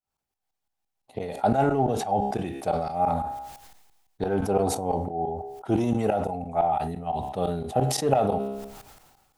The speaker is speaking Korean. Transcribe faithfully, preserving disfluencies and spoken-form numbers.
이렇게 아날로그 작업들 있잖아. 예를 들어서 뭐 그림이라던가 아니면 어떤 설치라던가